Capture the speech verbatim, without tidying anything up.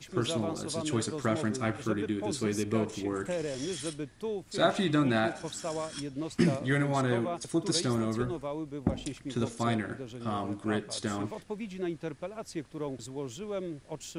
personal, it's a choice of preference. I prefer to do it this way. They both work. So after you've done that, you're going to want to flip the stone over to the finer um, grit stone.